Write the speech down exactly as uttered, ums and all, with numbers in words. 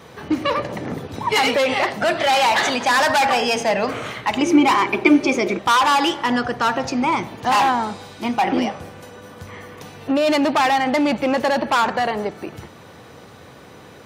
Good try, actually చాలా బాగా try చేశారు. అట్లీస్ట్ మీరు అటెంప్ట్ చేశారు. పాడాలి అన్న ఒక థాట్ వచ్చిందే, నేను పడిపోయా. నేను ఎందుకు పాడానంటే మీరు తిన్న తర్వాత పాడతారని చెప్పి.